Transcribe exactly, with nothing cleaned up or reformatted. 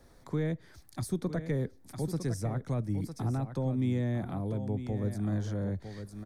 A sú to také v podstate základy anatómie, alebo povedzme, že